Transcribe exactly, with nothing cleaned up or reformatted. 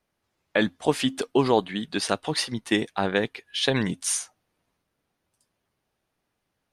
Elle profite aujourd'hui de sa proximité avec Chemnitz.